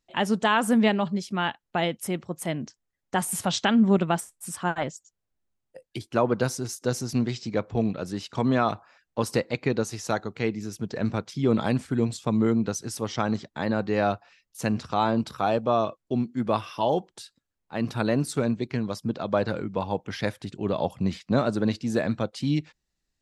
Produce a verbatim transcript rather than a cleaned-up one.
Also da sind wir noch nicht mal bei zehn Prozent, dass es verstanden wurde, was es heißt. Ich glaube, das ist, das ist ein wichtiger Punkt. Also ich komme ja aus der Ecke, dass ich sage, okay, dieses mit Empathie und Einfühlungsvermögen, das ist wahrscheinlich einer der zentralen Treiber, um überhaupt ein Talent zu entwickeln, was Mitarbeiter überhaupt beschäftigt oder auch nicht. Ne? Also wenn ich diese Empathie